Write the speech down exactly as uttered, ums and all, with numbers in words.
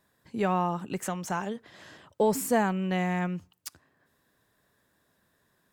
Ja, liksom så här. Och sen... Eh,